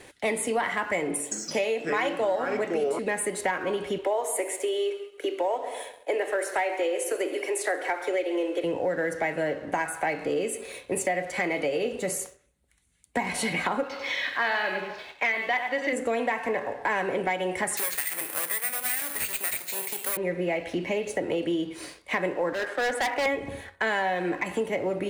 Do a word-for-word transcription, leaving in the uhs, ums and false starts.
and see what happens. Okay, okay. My goal My would goal. be to message that many people, sixty people in the first five days so that you can start calculating and getting orders by the last five days instead of ten a day. Just bash it out. Um, and that this is going back and um, inviting customers that haven't ordered in a while. This is messaging people in your V I P page that maybe haven't ordered for a second. Um, I think it would be